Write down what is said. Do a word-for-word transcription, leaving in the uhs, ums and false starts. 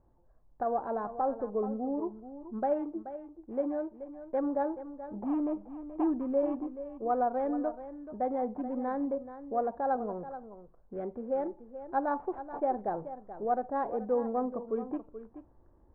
tawa ala paltogol nguuru mbaydi leñol ɗemgal diine fiwdi leydi walla rendo dañal jibinande walla kala gonka yanti hen ala fof cergal waɗata e dow gonka politique